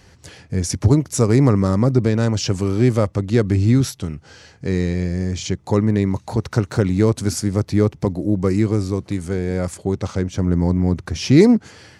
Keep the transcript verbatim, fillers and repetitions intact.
סיפורים קצרים על מעמד הביניים השברירי והפגיע בהיוסטון, שכל מיני מכות כלכליות וסביבתיות פגעו בעיר הזאת והפכו את החיים שם למאוד מאוד קשים.